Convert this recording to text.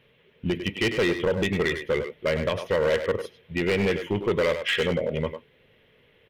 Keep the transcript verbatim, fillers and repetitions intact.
L'etichetta Jetro Bristol, la Industrial Records, divenne il fulcro della scena omonima.